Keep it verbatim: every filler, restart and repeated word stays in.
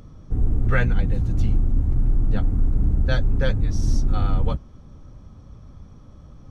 brand identity. Yeah, that that is uh, what